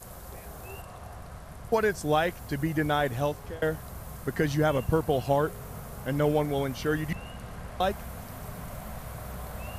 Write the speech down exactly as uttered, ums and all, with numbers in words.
What it's like to be denied health care because you have a Purple Heart and no one will insure you. Do you like?